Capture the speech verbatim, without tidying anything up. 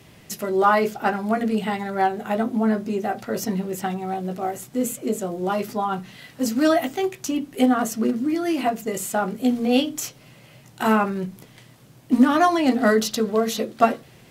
For life. I don't want to be hanging around. I don't want to be that person who was hanging around the bars. This is a lifelong. It's really, I think deep in us, we really have this um, innate, um, not only an urge to worship, but